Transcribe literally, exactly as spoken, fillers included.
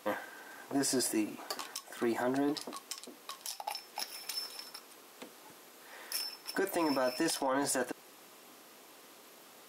This is the three hundred. Good thing about this one is that the